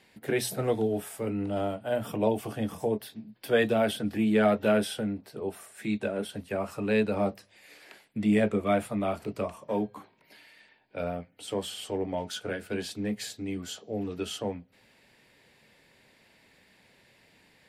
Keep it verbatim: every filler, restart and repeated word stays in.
christelijk of een, uh, een gelovig in God tweeduizend, drie jaar, duizend of vierduizend jaar geleden had, die hebben wij vandaag de dag ook. Uh, zoals Salomo ook schreef, er is niks nieuws onder de zon.